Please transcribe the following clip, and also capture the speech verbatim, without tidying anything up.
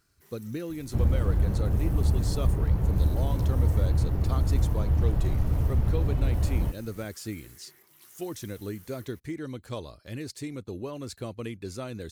But millions of Americans are needlessly suffering from the long-term effects of toxic spike protein from COVID nineteen and the vaccines. Fortunately, Doctor Peter McCullough and his team at the Wellness Company designed their